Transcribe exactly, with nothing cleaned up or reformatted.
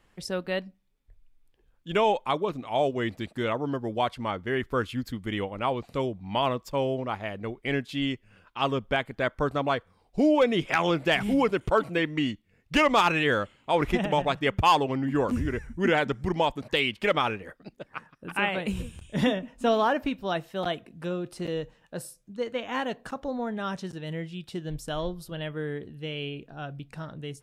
You're so good. You know, I wasn't always this good. I remember watching my very first YouTube video, and I was so monotone. I had no energy. I look back at that person. I'm like, who in the hell is that? Who is impersonating me? Get him out of there. I would have kicked him off like the Apollo in New York. We would have had to boot him off the stage. Get him out of there. So, I, so a lot of people, I feel like, go to a, they, they add a couple more notches of energy to themselves whenever they uh, become they